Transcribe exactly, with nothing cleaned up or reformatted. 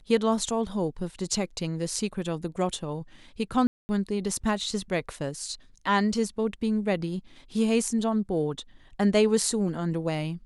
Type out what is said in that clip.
He had lost all hope of detecting the secret of the grotto. He consequently dispatched his breakfast, and, his boat being ready, he hastened on board, and they were soon under way.